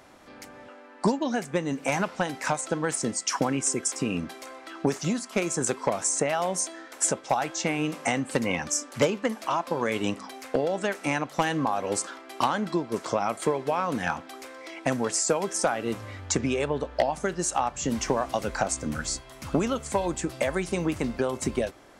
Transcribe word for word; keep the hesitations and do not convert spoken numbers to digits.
Google has been an Anaplan customer since twenty sixteen, with use cases across sales, supply chain, and finance. They've been operating all their Anaplan models on Google Cloud for a while now, and we're so excited to be able to offer this option to our other customers. We look forward to everything we can build together.